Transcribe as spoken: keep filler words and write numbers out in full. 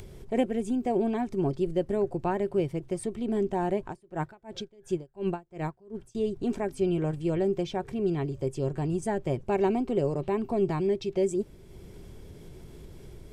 reprezintă un alt motiv de preocupare cu efecte suplimentare asupra capacității de combatere a corupției, infracțiunilor violente și a criminalității organizate. Parlamentul European condamnă, citez,